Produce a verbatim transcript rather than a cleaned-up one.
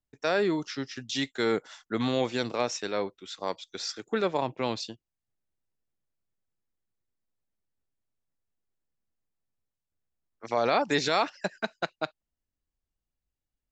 détail ou tu, tu te dis que le moment viendra, c'est là où tout sera? Parce que ce serait cool d'avoir un plan aussi. Voilà, déjà.